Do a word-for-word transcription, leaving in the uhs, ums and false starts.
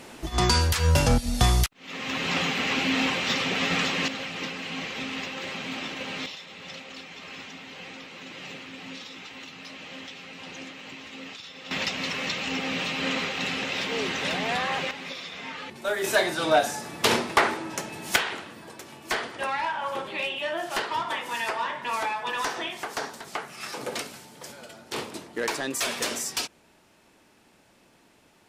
thirty seconds or less. Nora, I will trade you this on call nine one oh one. Nora, one oh one, please. You're at ten seconds.